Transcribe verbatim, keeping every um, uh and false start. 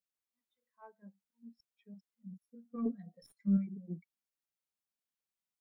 Magic Haga first chose to encircle and destroy the Inca.